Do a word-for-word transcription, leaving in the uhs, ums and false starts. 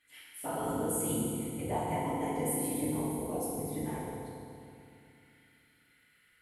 Falando assim, me dá até vontade de assistir de novo, que eu gosto muito de Naruto.